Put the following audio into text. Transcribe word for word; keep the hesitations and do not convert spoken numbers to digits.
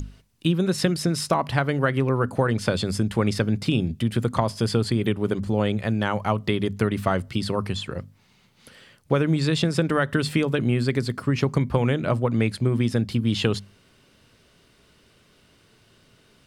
Even The Simpsons stopped having regular recording sessions in twenty seventeen due to the costs associated with employing a now outdated thirty-five piece orchestra. Whether musicians and directors feel that music is a crucial component of what makes movies and T V shows